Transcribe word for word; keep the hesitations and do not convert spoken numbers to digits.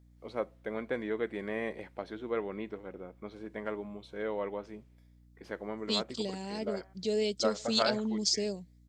O sea, tengo entendido que tiene espacios súper bonitos, ¿verdad? No sé si tenga algún museo o algo así que sea como Sí, emblemático porque la, claro. Yo de la hecho vez fui pasada a un escuché. museo.